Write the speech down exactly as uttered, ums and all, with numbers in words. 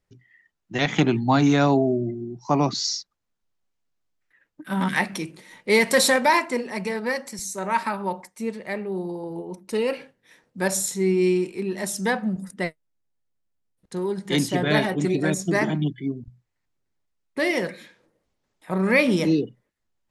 داخل المية وخلاص. اه اكيد. هي تشابهت الاجابات الصراحة، هو كتير قالوا الطير، بس الاسباب مختلفة. تقول انت بقى تشابهت انت بقى تحب الاسباب. انهي فيهم؟ طير. حرية. طير.